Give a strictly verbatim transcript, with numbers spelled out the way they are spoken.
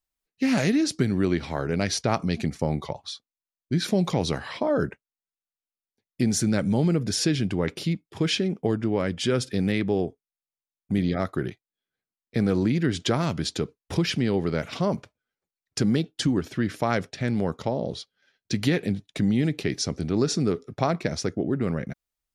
Yeah, it has been really hard. And I stopped making phone calls. These phone calls are hard. It's in that moment of decision, do I keep pushing or do I just enable mediocrity? And the leader's job is to push me over that hump, to make two or three, five, ten more calls, to get and communicate something, to listen to podcasts like what we're doing right now.